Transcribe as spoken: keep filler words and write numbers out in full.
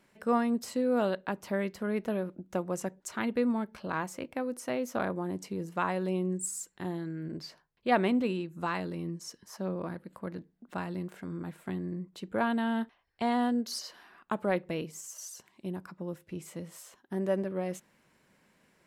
going to a, a territory that, that was a tiny bit more classic, I would say. So I wanted to use violins and, yeah, mainly violins. So I recorded violin from my friend Gibrana and upright bass in a couple of pieces. And then the rest